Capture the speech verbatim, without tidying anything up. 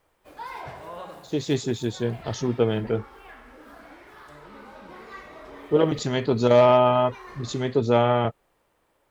Sì, sì, sì, sì, sì, assolutamente. Quello mi ci metto già, mi ci metto già